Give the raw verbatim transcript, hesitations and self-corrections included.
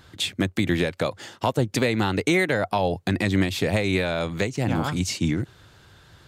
met Peter Zetko. Had hij twee maanden eerder al een sms'je. Hey, uh, weet jij ja. nog iets hier?